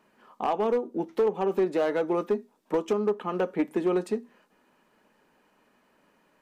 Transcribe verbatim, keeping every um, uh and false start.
আবারও উত্তর ভারতের জায়গাগুলোতে প্রচণ্ড ঠান্ডা ফিরতে চলেছে।